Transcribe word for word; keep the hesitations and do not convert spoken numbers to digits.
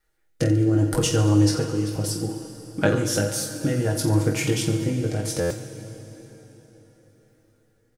then you want to push it along as quickly as possible. At least that's, maybe that's more of a traditional thing, but that's definitely